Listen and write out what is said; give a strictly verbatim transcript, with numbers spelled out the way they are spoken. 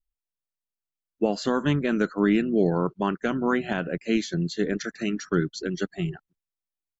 While serving in the Korean War, Montgomery had occasion to entertain troops in Japan.